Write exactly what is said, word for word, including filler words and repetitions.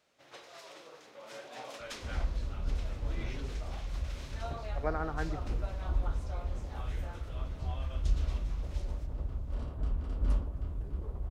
طبعا انا عندي